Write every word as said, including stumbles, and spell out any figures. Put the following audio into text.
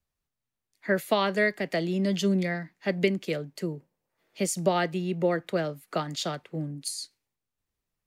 Her father, Catalino Junior, had been killed too. His body bore twelve gunshot wounds.